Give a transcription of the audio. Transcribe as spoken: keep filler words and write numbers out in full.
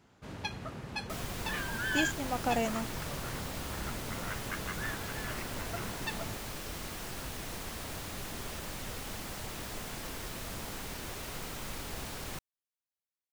Песня Макарена.